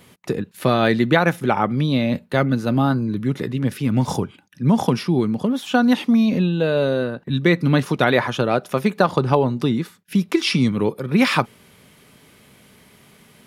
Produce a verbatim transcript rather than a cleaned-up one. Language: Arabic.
تقل. فاللي بيعرف بالعامية كان من زمان البيوت القديمة فيها منخل. المنخل شو المنخل؟ بس مشان يحمي البيت إنه ما يفوت عليه حشرات، ففيك تاخد هواء نظيف، في كل شيء يمرق، الريحة